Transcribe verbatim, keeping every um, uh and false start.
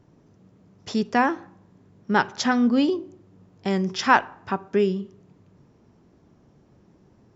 Pita Makchang Gui and Chaat Papri